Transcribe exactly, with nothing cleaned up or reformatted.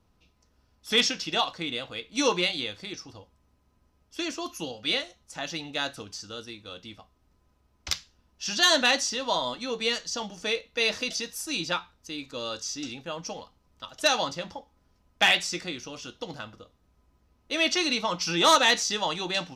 随时提掉可以连回，右边也可以出头，所以说左边才是应该走棋的这个地方。实战白棋往右边上步飞，被黑棋刺一下，这个棋已经非常重了啊！再往前碰，白棋可以说是动弹不得，因为这个地方只要白棋往右边补